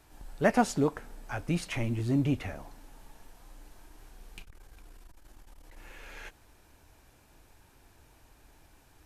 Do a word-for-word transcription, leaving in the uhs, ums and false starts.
Let us look at these changes in detail.